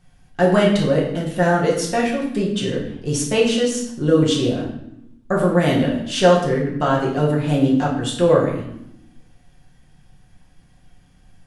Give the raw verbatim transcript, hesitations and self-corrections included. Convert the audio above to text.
I went to it and found its special feature a spacious loggia, or veranda, sheltered by the overhanging upper story.